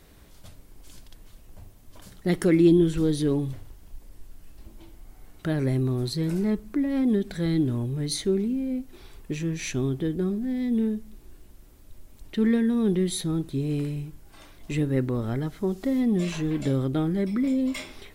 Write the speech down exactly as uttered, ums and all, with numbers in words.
La colline aux oiseaux. Par la manzelle la plaine, traînant mes souliers, je chante dans l'aine. Tout le long du sentier, je vais boire à la fontaine, je dors dans les blés.